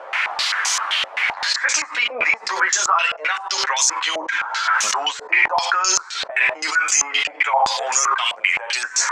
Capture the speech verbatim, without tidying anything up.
Strictly speaking, these provisions are enough to prosecute those TikTokers and even the TikTok owner company, that is